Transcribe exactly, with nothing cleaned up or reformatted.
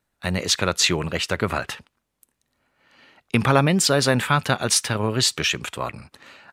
eine Eskalation rechter Gewalt. Im Parlament sei sein Vater als Terrorist beschimpft worden.